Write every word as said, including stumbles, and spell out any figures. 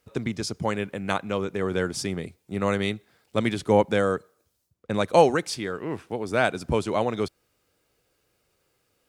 let them be disappointed and not know that they were there to see me. You know what I mean? Let me just go up there and like, oh, Rick's here. Oof, what was that? As opposed to, I want to go